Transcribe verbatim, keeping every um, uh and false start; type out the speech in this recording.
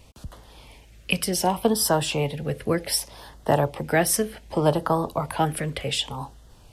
It is often associated with works that are progressive, political, or confrontational.